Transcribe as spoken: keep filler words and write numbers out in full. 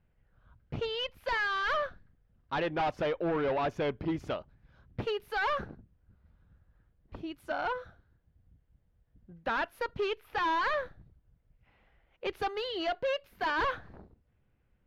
Pizza! I did not say Oreo, I said pizza. Pizza? Pizza? That's a pizza! It's a me, a pizza!